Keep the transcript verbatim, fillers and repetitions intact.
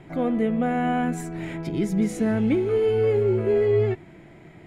con demás chismes a mí.